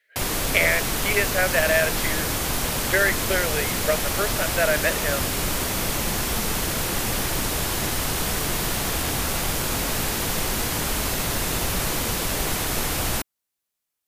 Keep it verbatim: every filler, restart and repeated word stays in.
And he has had that attitude very clearly from the first time that I met him.